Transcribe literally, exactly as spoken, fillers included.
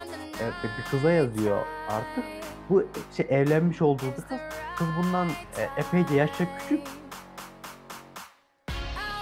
Evet, bir kıza yazıyor artık. Bu şey, evlenmiş olduğu kız. Kız bundan e, epeyce yaşça küçük.